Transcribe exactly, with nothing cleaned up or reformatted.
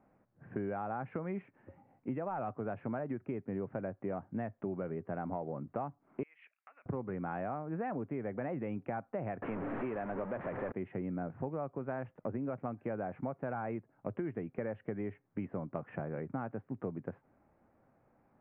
főállásom is, így a vállalkozásommal együtt két millió feletti a nettó bevételem havonta, és az a problémája, hogy az elmúlt években egyre inkább teherként élem meg a befektetéseimmel foglalkozást, az ingatlankiadás maceráit, a tőzsdei kereskedés viszontagságait. Na hát ezt utóbbit ezt